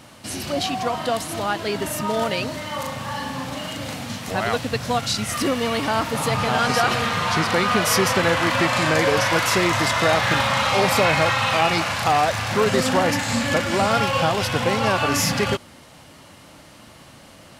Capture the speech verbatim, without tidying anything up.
This is where she dropped off slightly this morning. Wow. Have a look at the clock. She's still nearly half a second under. She's been consistent every fifty metres. Let's see if this crowd can also help Arnie uh, through this race. But Lani Pallister being able to stick it.